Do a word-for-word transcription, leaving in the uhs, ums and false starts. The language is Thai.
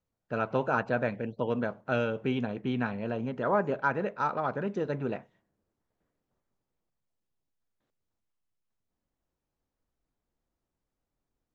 แต่ละโต๊ะก็อาจจะแบ่งเป็นโซนแบบเออปีไหนปีไหนอะไรเงี้ยแต่ว่าเดี๋ยวอาจจะได้อ่ะเราอาจจะได้เจอกันอยู่แหละ